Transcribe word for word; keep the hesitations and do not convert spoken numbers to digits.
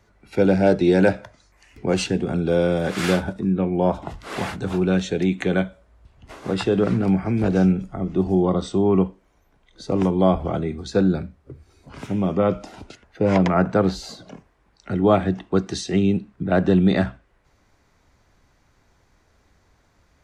فلا هادي له، وأشهد أن لا إله إلا الله وحده لا شريك له، وأشهد أن محمدا عبده ورسوله صلى الله عليه وسلم. أما بعد، فمع الدرس الواحد والتسعين بعد المئة.